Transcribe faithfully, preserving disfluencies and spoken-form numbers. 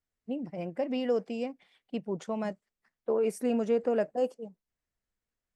नहीं, भयंकर भीड़ होती है कि पूछो मत। तो इसलिए मुझे तो लगता है कि